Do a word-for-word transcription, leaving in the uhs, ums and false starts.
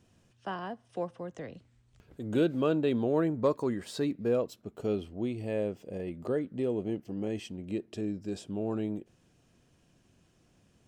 five four four three. Good Monday morning. Buckle your seatbelts because we have a great deal of information to get to this morning.